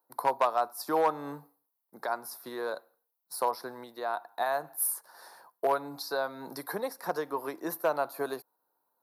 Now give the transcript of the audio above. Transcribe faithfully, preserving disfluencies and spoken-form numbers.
Kooperationen, ganz viel Social Media Ads und ähm, die Königskategorie ist dann natürlich